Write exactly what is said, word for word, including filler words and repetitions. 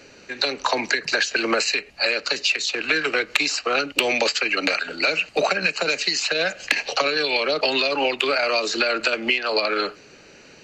Yeniden kompleksleştirilmesi hayata geçirilir ve kısmen Donbas'a gönderilirler. Ukrayna tarafı ise paralel olarak onların olduğu arazilerde minaları